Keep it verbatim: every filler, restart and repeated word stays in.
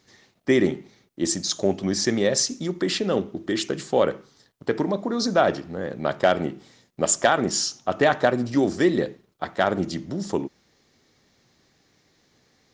terem esse desconto no I C M S e o peixe não, o peixe está de fora. Até por uma curiosidade, né? Na carne, nas carnes, até a carne de ovelha, a carne de búfalo,